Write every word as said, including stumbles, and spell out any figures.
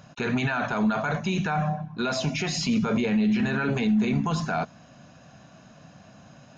Terminata una partita, la successiva viene generalmente impostata